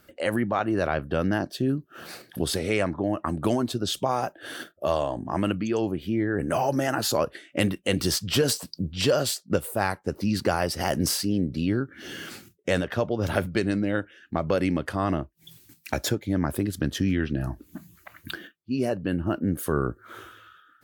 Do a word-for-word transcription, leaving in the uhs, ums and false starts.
Everybody that I've done that to will say, hey, I'm going, I'm going to the spot. Um, I'm going to be over here. And oh man, I saw it. And, and just, just, just the fact that these guys hadn't seen deer, and the couple that I've been in there, my buddy Makana, I took him, I think it's been two years now. He had been hunting for